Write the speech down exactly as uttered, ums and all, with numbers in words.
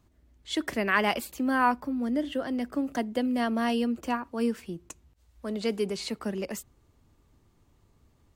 شكرا على استماعكم، ونرجو أن نكون قدمنا ما يمتع ويفيد، ونجدد الشكر لأستاذ